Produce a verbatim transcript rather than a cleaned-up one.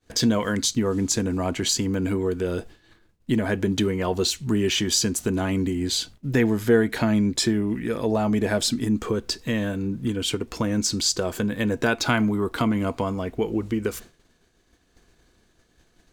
to know Ernst Jorgensen and Roger Seaman, who were the, you know, had been doing Elvis reissues since the nineties. They were very kind to allow me to have some input and, you know, sort of plan some stuff. And, and at that time we were coming up on like what would be the